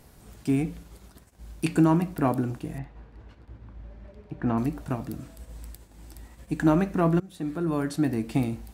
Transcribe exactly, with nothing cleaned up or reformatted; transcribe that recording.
कि economic problem क्या है। Economic problem economic problem simple words में देखें